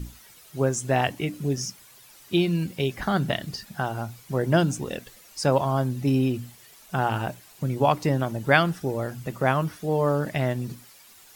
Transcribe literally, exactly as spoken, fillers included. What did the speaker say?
was that it was in a convent uh, where nuns lived. So on the uh, when you walked in on the ground floor, the ground floor and